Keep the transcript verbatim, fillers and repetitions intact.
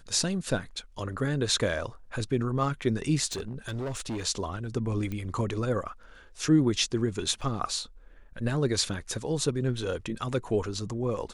The same fact, on a grander scale, has been remarked in the eastern and loftiest line of the Bolivian Cordillera, through which the rivers pass. Analogous facts have also been observed in other quarters of the world.